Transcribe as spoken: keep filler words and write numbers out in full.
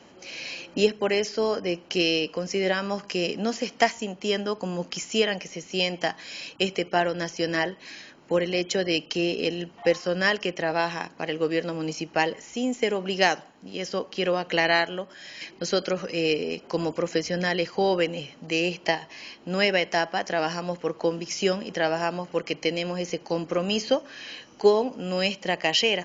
Y es por eso de que consideramos que no se está sintiendo como quisieran que se sienta este paro nacional, por el hecho de que el personal que trabaja para el gobierno municipal, sin ser obligado, y eso quiero aclararlo, nosotros eh, como profesionales jóvenes de esta nueva etapa trabajamos por convicción y trabajamos porque tenemos ese compromiso con nuestra carrera.